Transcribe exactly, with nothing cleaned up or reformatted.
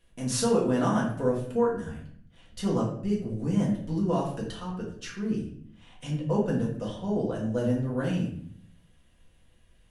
And so it went on for a fortnight, till a big wind blew off the top of the tree and opened up the hole and let in the rain.